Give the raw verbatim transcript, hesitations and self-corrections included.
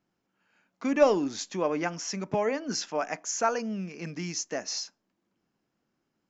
Kudos to our young Singaporeans for excelling in these tests.